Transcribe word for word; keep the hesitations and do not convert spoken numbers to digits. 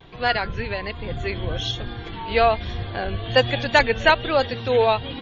vairāk dzīvē nepiedzīvošu. Jo tad, kad tu tagad saproti to